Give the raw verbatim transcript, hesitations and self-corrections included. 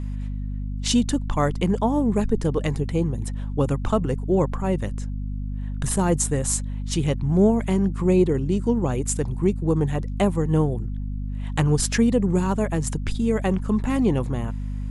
She took part in all reputable entertainment, whether public or private. Besides this, she had more and greater legal rights than Greek women had ever known, and was treated rather as the peer and companion of man.